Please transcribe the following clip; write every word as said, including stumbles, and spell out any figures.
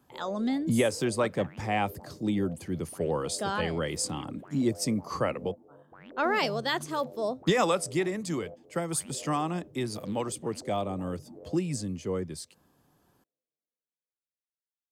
elements? Yes, there's like a path cleared through the forest Got that they it. race on. It's incredible. All right, well, that's helpful. Yeah, let's get into it. Travis Pastrana is a motorsports god on earth. Please enjoy this.